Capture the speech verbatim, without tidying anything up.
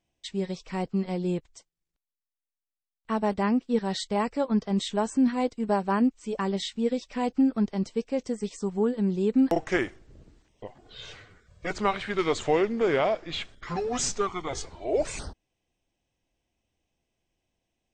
Schwierigkeiten erlebt. Aber dank ihrer Stärke und Entschlossenheit überwand sie alle Schwierigkeiten und entwickelte sich sowohl im Leben... Okay. So. Jetzt mache ich wieder das Folgende, ja. Ich plustere das auf.